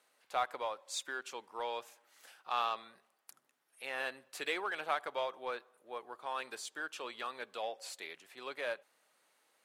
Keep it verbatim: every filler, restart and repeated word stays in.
talk about spiritual growth. Um, and today we're going to talk about what, what we're calling the spiritual young adult stage. If you look at